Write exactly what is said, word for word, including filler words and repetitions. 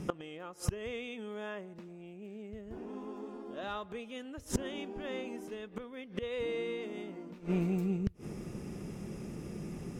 me, I'll stay right here. I'll be in the same place every day.